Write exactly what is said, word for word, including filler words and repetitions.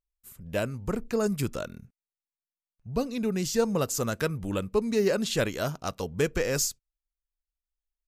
dan berkelanjutan. Bank Indonesia melaksanakan Bulan Pembiayaan Syariah atau B P S